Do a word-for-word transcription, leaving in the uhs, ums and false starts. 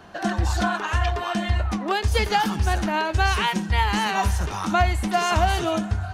وانت دمنا معنا ما يستاهلون